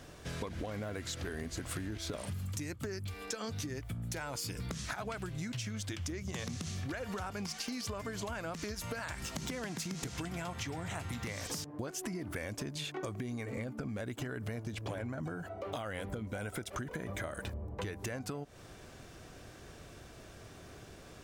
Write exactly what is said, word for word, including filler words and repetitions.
But why not experience it for yourself? Dip it, dunk it, douse it. However you choose to dig in, Red Robin's Cheese Lovers lineup is back, guaranteed to bring out your happy dance. What's the advantage of being an Anthem Medicare Advantage plan member? Our Anthem Benefits prepaid card. Get dental,